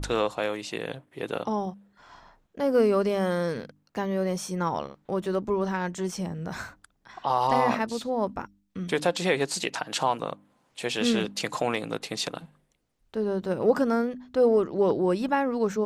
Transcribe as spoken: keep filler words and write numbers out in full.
特还有一些别的。哦，那个有点感觉有点洗脑了，我觉得不如他之前的，但是啊，还不错吧。嗯就他之前有些自己弹唱的，确实是嗯，挺空灵的，听起来。对对对，我可能对我我我一般如果说